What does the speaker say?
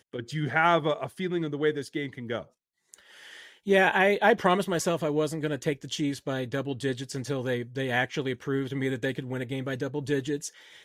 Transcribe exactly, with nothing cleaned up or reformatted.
but do you have a, a feeling of the way this game can go? Yeah, I, I promised myself I wasn't going to take the Chiefs by double digits until they they actually proved to me that they could win a game by double digits.